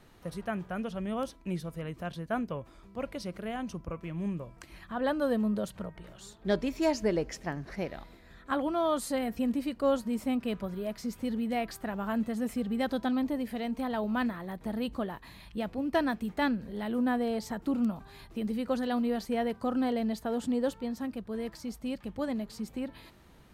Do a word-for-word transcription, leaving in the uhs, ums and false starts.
necesitan tantos amigos ni socializarse tanto, porque se crean su propio mundo. Hablando de mundos propios. Noticias del extranjero. Algunos eh, científicos dicen que podría existir vida extravagante, es decir, vida totalmente diferente a la humana, a la terrícola, y apuntan a Titán, la luna de Saturno. Científicos de la Universidad de Cornell en Estados Unidos piensan que puede existir, que pueden existir